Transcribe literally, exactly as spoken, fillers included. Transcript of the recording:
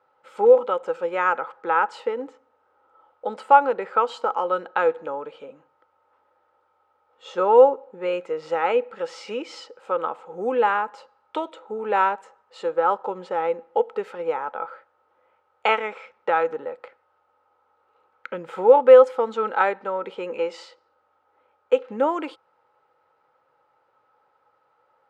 Voordat de verjaardag plaatsvindt, ontvangen de gasten al een uitnodiging. Zo weten zij precies vanaf hoe laat tot hoe laat ze welkom zijn op de verjaardag. Erg duidelijk. Een voorbeeld van zo'n uitnodiging is: ik nodig